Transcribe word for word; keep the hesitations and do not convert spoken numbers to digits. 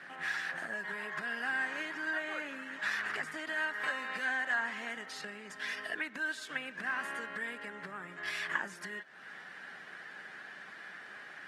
Agree politely. Guess that I forgot I had a choice. Let me push me past the breaking point. I stood.